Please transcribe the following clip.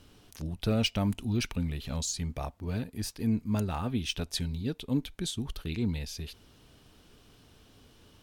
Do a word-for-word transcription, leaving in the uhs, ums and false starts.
Wouter stammt ursprünglich aus Simbabwe, ist in Malawi stationiert und besucht regelmäßig